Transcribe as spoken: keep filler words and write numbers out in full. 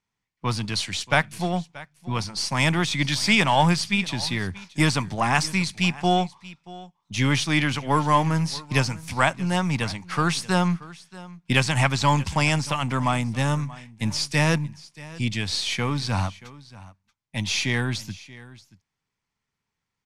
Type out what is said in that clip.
He wasn't disrespectful. He wasn't slanderous. You could just see in all his speeches here, he doesn't blast these people, Jewish leaders or Romans. He doesn't threaten them. He doesn't curse them. He doesn't have his own plans to undermine them. Instead, he just shows up and shares the